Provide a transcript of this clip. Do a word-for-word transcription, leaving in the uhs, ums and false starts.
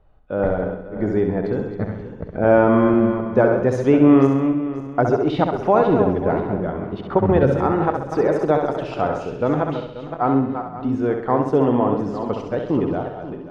äh, gesehen hätte. Ähm, da, deswegen, also ich habe folgenden Gedankengang. Ich gucke mir das an, habe zuerst gedacht, ach du Scheiße. Dann habe ich an diese Council-Nummer und dieses Versprechen gedacht.